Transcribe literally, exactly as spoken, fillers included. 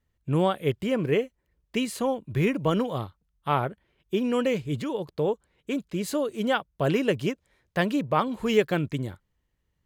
ᱱᱚᱶᱟ A T M ᱨᱮ ᱛᱤᱥ ᱦᱚᱸ ᱵᱷᱤᱲ ᱵᱟᱹᱱᱩᱜᱼᱟ ᱟᱨ ᱤᱧ ᱱᱚᱸᱰᱮ ᱦᱤᱡᱩᱜ ᱚᱠᱛᱚ ᱤᱧ ᱛᱤᱥ ᱦᱚᱸ ᱤᱧᱟᱹᱜ ᱯᱟᱹᱞᱤ ᱞᱟᱹᱜᱤᱫ ᱛᱟᱺᱜᱤ ᱵᱟᱝ ᱦᱩᱭ ᱟᱠᱟᱱ ᱛᱤᱧᱟᱹ ᱾